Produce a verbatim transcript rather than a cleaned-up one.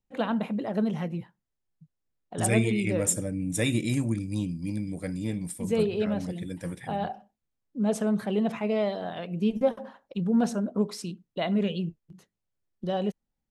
بشكل عام بحب الاغاني الهاديه، زي الاغاني ايه ال- مثلا؟ زي ايه والمين مين المغنيين زي المفضلين ايه عندك مثلا؟ اللي انت بتحبه؟ آه مثلا خلينا في حاجه جديده، البوم مثلا روكسي لامير عيد، ده